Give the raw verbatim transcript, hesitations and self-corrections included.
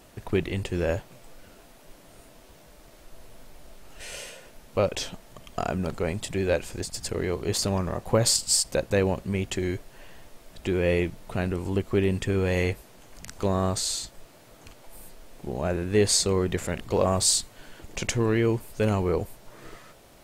liquid into there. But I'm not going to do that for this tutorial. If someone requests that they want me to do a kind of liquid into a glass, well, either this or a different glass tutorial, then I will.